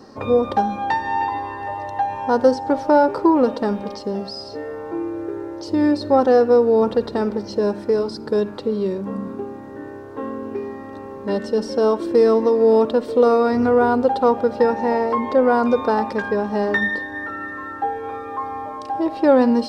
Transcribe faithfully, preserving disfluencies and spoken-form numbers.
Water. Others prefer cooler temperatures. Choose whatever water temperature feels good to you. Let yourself feel the water flowing around the top of your head, around the back of your head. If you're in the